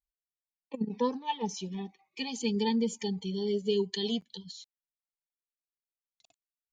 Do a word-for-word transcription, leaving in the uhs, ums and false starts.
En torno a la ciudad crecen grandes cantidades de eucaliptos.